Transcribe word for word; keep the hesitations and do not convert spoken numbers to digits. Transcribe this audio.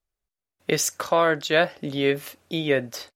Is cairde libh iad.